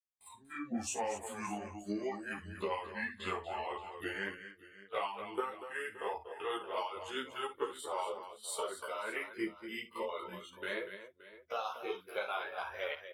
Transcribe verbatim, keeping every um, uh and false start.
مسافروں کو امدادی جماعت میں ٹانڈا کے ڈاکٹر راجندر پرساد سرکاری طبی کالج میں داخل کرایا ہے۔